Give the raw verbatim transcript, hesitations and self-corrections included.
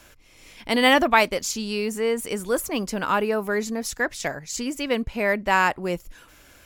And another bite that she uses is listening to an audio version of scripture. She's even paired that with